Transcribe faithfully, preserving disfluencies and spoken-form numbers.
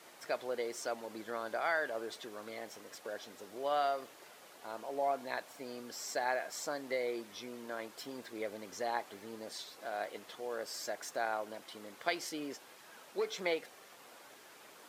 Next couple of days, some will be drawn to art, others to romance and expressions of love. Um, along that theme, Saturday, Sunday, June nineteenth, we have an exact Venus uh, in Taurus, sextile, Neptune in Pisces, which makes